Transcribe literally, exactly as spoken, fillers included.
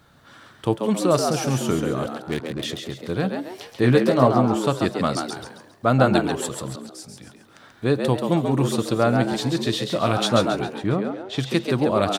Toplumsa aslında şunu söylüyor artık belki de şirketlere. Devletten aldığım ruhsat yetmez diyor. Benden de bir ruhsat alacaksın diyor. Ve toplum bu ruhsatı vermek için de çeşitli araçlar üretiyor. Şirket de bu araçlar